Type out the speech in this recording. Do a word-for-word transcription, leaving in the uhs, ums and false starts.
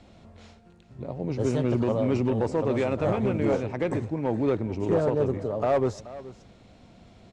لا هو مش مش, مش بالبساطه دي. انا اتمنى ان يعني الحاجات دي تكون موجوده لكن مش بالبساطه دي. اه بس